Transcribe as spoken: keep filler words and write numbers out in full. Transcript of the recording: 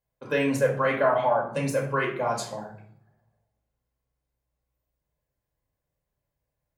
for things that break our heart, things that break God's heart.